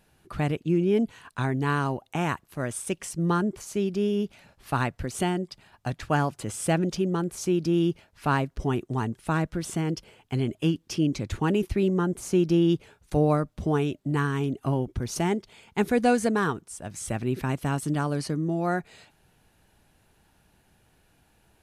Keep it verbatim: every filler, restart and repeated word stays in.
Credit Union are now at, for a six-month C D, five percent, a twelve to seventeen-month C D, five point one five percent, and an eighteen to twenty-three-month C D, four point nine zero percent. And for those amounts of seventy-five thousand dollars or more,